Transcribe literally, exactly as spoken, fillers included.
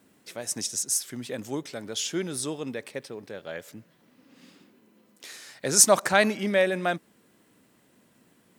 Ich weiß nicht, das ist für mich ein Wohlklang, das schöne Surren der Kette und der Reifen. Es ist noch keine E-Mail in meinem